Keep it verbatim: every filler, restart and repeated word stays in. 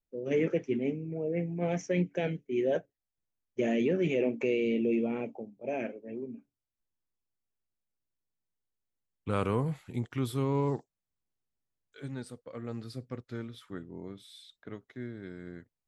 Todos ellos que tienen, mueven masa en cantidad, ya ellos dijeron que lo iban a comprar de una. Claro, incluso en esa, pa- hablando de esa parte de los juegos, creo que